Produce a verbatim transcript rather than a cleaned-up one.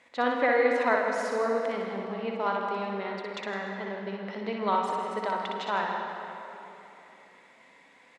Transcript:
John Ferrier's heart was sore within him when he thought of the young man's return and of the impending loss of his adopted child.